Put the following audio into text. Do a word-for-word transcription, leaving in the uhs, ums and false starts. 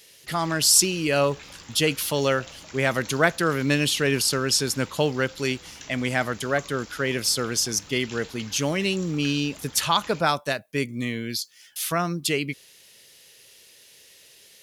Commerce C E O, Jake Fuller. We have our Director of Administrative Services, Nicole Ripley, and we have our Director of Creative Services, Gabe Ripley, joining me to talk about that big news from J B.